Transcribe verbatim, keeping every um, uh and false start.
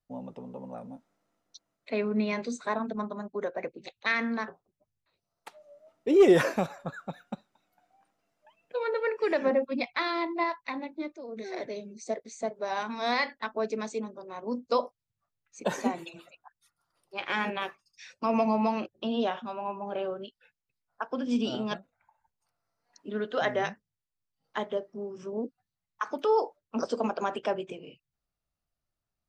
sama teman-teman lama. Reunian tuh sekarang teman-temanku udah pada punya anak. Iya. Teman-temanku udah pada punya anak, anaknya tuh udah ada yang besar-besar banget. Aku aja masih nonton Naruto. Sisanya punya anak. Ngomong-ngomong ini ya, ngomong-ngomong reuni. Aku tuh jadi inget dulu tuh hmm. ada ada guru. Aku tuh nggak suka matematika B T W.